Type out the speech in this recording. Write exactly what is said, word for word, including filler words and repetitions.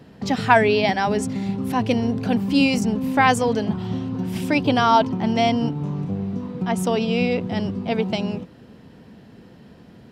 such a hurry and I was fucking confused and frazzled and freaking out, and then I saw you and everything